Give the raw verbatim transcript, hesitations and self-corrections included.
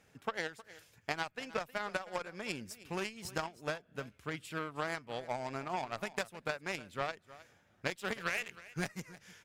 prayers, and I think I found out what it means. Please don't let the preacher ramble on and on. I think that's what that means, right? Make sure he's ready.